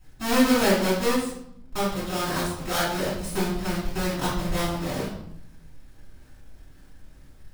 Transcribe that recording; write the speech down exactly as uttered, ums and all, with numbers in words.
Follow the road, locals, Uncle John asked the driver at the same time peering up and down the road.